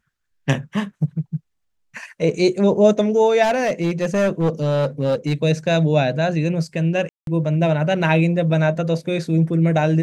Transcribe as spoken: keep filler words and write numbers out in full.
ए, ए, वो, वो तुमको वो याद है, एक जैसे वो, अ, वो, एक वो इसका वो आया था सीजन, उसके अंदर वो बंदा बना था नागिन, जब बनाता तो उसको स्विमिंग पूल में डाल